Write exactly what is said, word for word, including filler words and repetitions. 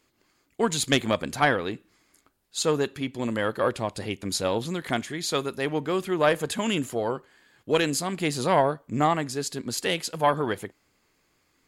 or just make them up entirely, so that people in America are taught to hate themselves and their country, so that they will go through life atoning for what in some cases are non-existent mistakes of our horrific.